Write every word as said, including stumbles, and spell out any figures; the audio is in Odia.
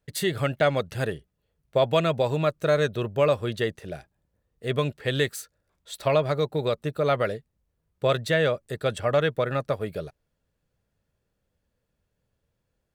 କିଛି ଘଣ୍ଟା ମଧ୍ୟରେ, ପବନ ବହୁମାତ୍ରାରେ ଦୁର୍ବଳ ହୋଇଯାଇଥିଲା ଏବଂ ଫେଲିକ୍ସ୍ ସ୍ଥଳଭାଗକୁ ଗତି କଲାବେଳେ ପର୍ଯ୍ୟାୟ ଏକ ଝଡ଼ରେ ପରିଣତ ହୋଇଗଲା ।